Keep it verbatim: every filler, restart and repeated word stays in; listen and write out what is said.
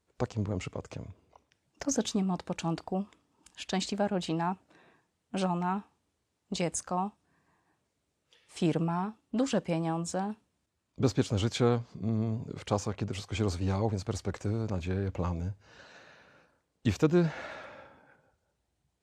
Takim byłem przypadkiem. To zaczniemy od początku. Szczęśliwa rodzina, żona, dziecko, firma, duże pieniądze. Bezpieczne życie w czasach, kiedy wszystko się rozwijało, więc perspektywy, nadzieje, plany. I wtedy